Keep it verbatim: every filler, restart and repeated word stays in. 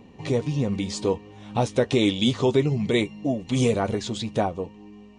que habían visto, hasta que el Hijo del Hombre hubiera resucitado.